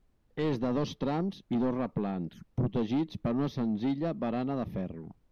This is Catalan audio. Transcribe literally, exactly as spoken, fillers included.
És de dos trams i dos replans, protegits per una senzilla barana de ferro.